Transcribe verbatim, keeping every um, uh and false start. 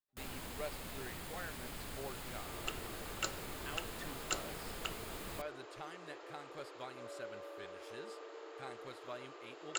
the rest of the requirements for John out to us by the time that Conquest Volume seven finishes. Conquest Volume eight will